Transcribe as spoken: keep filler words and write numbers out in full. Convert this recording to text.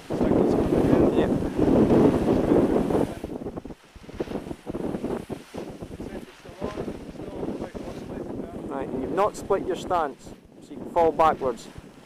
Нет. Right, and you've not split your stance, so you can fall backwards.